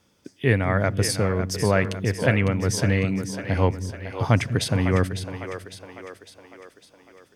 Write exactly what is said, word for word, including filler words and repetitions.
in our episodes. In our like, episodes. If anyone listening, I hope one hundred percent of you are